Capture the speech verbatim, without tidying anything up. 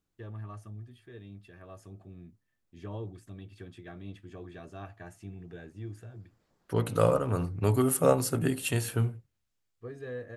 que é uma relação muito diferente. A relação com jogos também que tinha antigamente, tipo jogos de azar, cassino no Brasil, sabe? Pô, que da hora, mano. Nunca ouvi falar, não sabia que tinha esse filme. Pois é,